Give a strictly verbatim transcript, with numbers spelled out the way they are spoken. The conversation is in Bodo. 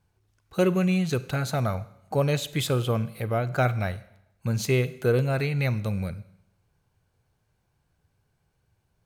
फोरबोनि जोबथा सानाव गणेश विसर्जन एबा गारनाय मोनसे दोरोङारि नेम दंमोन।